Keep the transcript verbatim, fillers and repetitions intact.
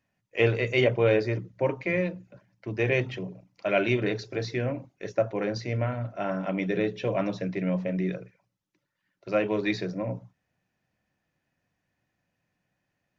Él- e- ella puede decir, ¿por qué tu derecho a la libre expresión está por encima a, a mi derecho a no sentirme ofendida? Digo. Entonces ahí vos dices, ¿no?